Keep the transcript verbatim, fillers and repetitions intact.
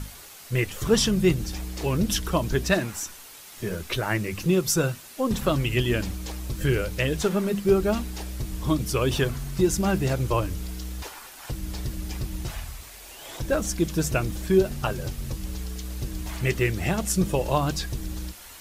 Mit frischem Wind und Kompetenz. Für kleine Knirpse und Familien. Für ältere Mitbürger und solche, die es mal werden wollen. Das gibt es dann für alle. Mit dem Herzen vor Ort